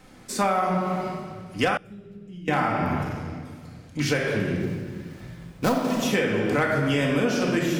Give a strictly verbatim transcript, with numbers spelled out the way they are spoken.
Jakub i Jan i rzekli: Nauczycielu, pragniemy, żebyś